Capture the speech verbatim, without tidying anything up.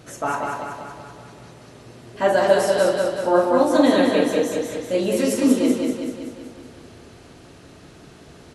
Spot has a host of peripherals and interfaces that users can use